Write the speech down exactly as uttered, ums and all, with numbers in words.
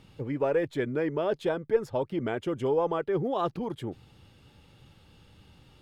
રવિવારે ચેન્નઈમાં champions hockey મેચો જોવા માટે હું આતુર છું.